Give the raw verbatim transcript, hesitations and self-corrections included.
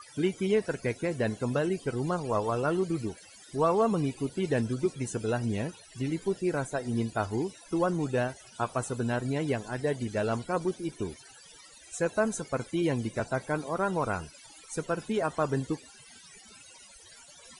Li Qiye terkekeh dan kembali ke rumah Wawa lalu duduk. Wawa mengikuti dan duduk di sebelahnya, diliputi rasa ingin tahu, Tuan Muda, apa sebenarnya yang ada di dalam kabut itu? Setan seperti yang dikatakan orang-orang. Seperti apa bentuk